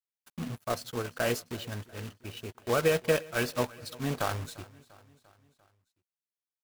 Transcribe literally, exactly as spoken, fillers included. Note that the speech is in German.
Umfasst sowohl geistliche und weltliche Chorwerke als auch Instrumentalmusik.